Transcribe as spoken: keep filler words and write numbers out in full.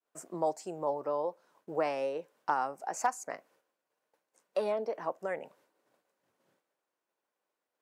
multimodal way of assessment, and it helped learning.